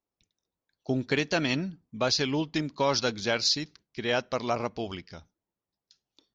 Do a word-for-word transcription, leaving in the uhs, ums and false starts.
Concretament, va ser l'últim cos d'exèrcit creat per la República.